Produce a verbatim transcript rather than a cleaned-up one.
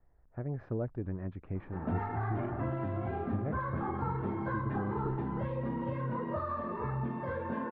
Having selected an educational institution, the next step is to see the board for admission.